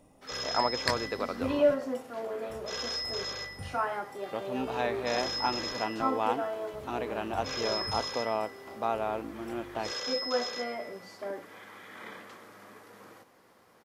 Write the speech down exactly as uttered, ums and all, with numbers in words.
আমাকে সহযোগিতা করার জন্য। প্রথম ভাইকে আংরি রান্না ওয়ান আংরি রান্না আতিয়া হাত করার বালাল মনে তাই